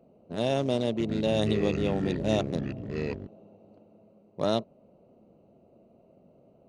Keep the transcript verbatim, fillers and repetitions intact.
آمن بالله واليوم الآخر. و